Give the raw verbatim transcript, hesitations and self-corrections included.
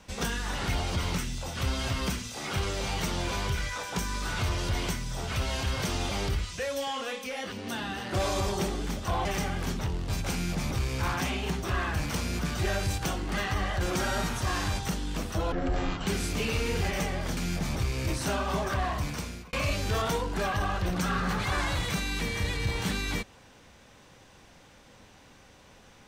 They wanna get mine. Hold on, I ain't mine. Just a matter of time before you steal it. It's alright. Ain't no God in my